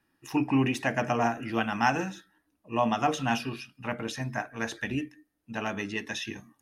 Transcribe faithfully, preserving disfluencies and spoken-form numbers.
El folklorista català Joan Amades, l'home dels nassos representa l'esperit de la vegetació.